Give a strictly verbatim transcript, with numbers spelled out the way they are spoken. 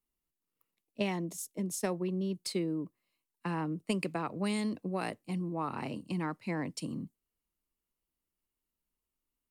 And, and so we need to um, think about when, what, and why in our parenting.